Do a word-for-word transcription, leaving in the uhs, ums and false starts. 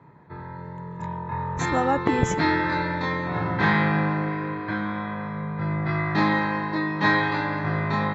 Слова песен.